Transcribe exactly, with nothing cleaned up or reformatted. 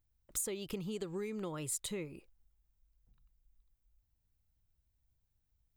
so you can hear the room noise too.